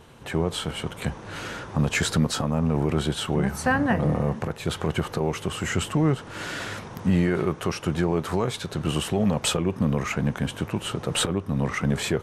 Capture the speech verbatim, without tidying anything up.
Мотивация все-таки, она чисто эмоционально выразить свой э, протест против того, что существует. И то, что делает власть, это, безусловно, абсолютное нарушение Конституции, это абсолютное нарушение всех